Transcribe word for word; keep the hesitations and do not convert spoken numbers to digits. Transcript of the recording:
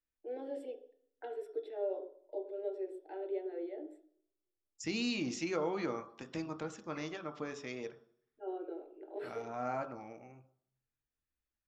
No sé si has escuchado o conoces a Adriana Díaz. Sí, sí, obvio. ¿Te, te encontraste con ella? No puede ser. No, no, no. Ah, no.